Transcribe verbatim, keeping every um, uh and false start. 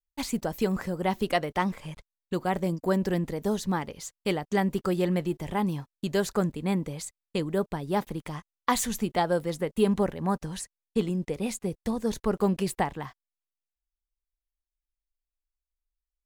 La situación geográfica de Tánger, lugar de encuentro entre dos mares, el Atlántico y el Mediterráneo, y dos continentes, Europa y África, ha suscitado desde tiempos remotos el interés de todos por conquistarla.